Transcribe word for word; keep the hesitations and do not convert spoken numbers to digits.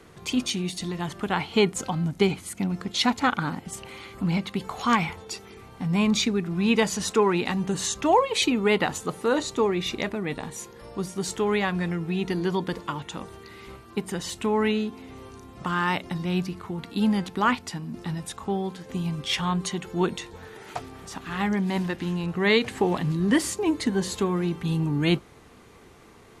The teacher used to let us put our heads on the desk and we could shut our eyes and we had to be quiet. And then she would read us a story. And the story she read us, the first story she ever read us, was the story I'm going to read a little bit out of. It's a story by a lady called Enid Blyton, and it's called The Enchanted Wood. So I remember being in grade four and listening to the story being read.